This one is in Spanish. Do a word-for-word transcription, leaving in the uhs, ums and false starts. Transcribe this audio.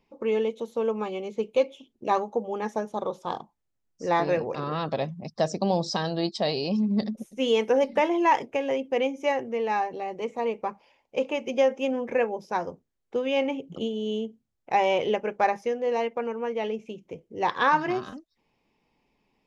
pero yo le echo solo mayonesa y ketchup, la hago como una salsa rosada, la Sí, revuelvo. ah, pero es casi como un sándwich ahí. Sí, entonces, ¿cuál es la, qué es la diferencia de la, la de esa arepa? Es que ya tiene un rebozado. Tú vienes y eh, la preparación de la arepa normal ya la hiciste. La Ajá. abres